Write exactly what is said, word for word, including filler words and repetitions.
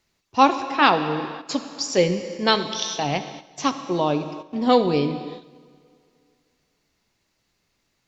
Porth cawl, twpsyn, nantlle, tabloid, nhywyn.